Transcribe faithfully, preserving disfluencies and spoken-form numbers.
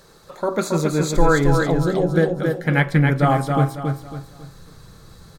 purposes of this story is a little bit of connecting the dots with